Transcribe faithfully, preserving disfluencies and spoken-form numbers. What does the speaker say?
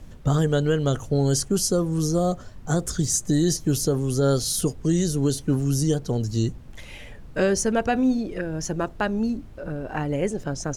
par Emmanuel Macron. Est-ce que ça vous a attristé? Est-ce que ça vous a surprise ou est-ce que vous y attendiez? Euh, ça m'a pas mis, euh, ça m'a pas mis euh, à l'aise. Enfin, ça